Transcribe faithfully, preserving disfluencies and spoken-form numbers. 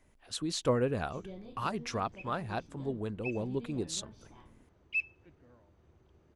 As we started out, I dropped my hat from the window while looking at something.